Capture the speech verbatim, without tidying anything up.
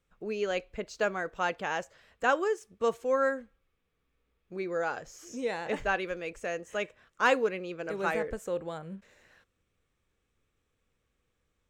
we like pitched them our podcast. That was before we were us. Yeah. If that even makes sense. Like, I wouldn't even have hired. It was hired. episode one.